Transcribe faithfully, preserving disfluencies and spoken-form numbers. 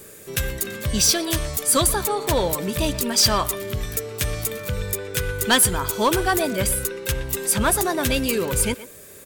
一緒に操作方法を見ていきましょう。まずはホーム画面です。さまざまなメニューを選択